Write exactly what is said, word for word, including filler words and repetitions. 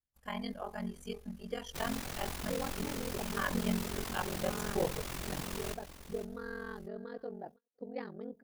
keinen organisierten Widerstand als man in Romanien หรือ Abwärtsvorwurf เยอะแบบเยอะมากเยอะมากจนแบบทุกอย่างมัน